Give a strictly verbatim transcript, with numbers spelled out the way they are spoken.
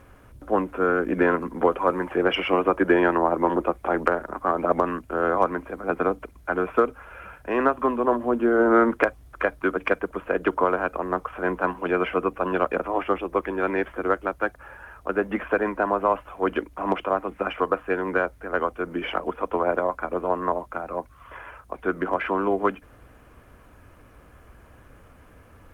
Pont uh, idén volt harminc éves a sorozat, idén januárban mutatták be a Kanadában uh, harminc évvel ezelőtt először. Én azt gondolom, hogy uh, kett, kettő vagy kettő plusz egy oka lehet annak szerintem, hogy ez a sorozat annyira, ez a hasonlósorozatok annyira népszerűek lettek. Az egyik szerintem az az, hogy ha most a változásról beszélünk, de tényleg a többi is ráhúzható erre, akár az Anna, akár a, a többi hasonló, hogy